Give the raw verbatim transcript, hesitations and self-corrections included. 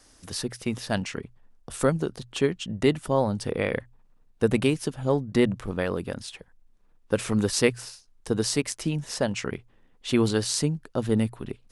the sixteenth century affirmed that the church did fall into error, that the gates of hell did prevail against her, that from the sixth to the sixteenth century she was a sink of iniquity,